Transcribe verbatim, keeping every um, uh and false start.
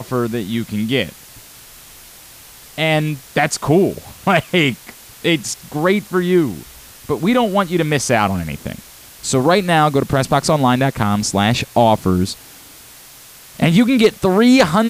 offer that you can get. And that's cool. Like, it's great for you. But we don't want you to miss out on anything. So right now, go to PressBoxOnline.com slash offers, and you can get three hundred